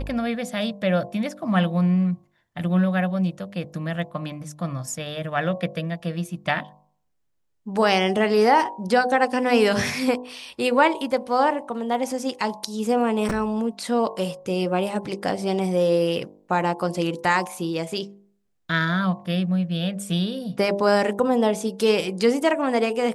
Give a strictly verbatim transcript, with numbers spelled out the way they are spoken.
que no vives ahí, pero ¿tienes como algún, algún lugar bonito que tú me recomiendes conocer o algo que tenga que visitar? Bueno, en realidad yo a Caracas no he ido. Igual, y te puedo recomendar eso sí, aquí se manejan mucho, este, varias aplicaciones de, para conseguir taxi y así. Ah, ok, muy bien, sí. Te puedo recomendar, sí que, yo sí te recomendaría que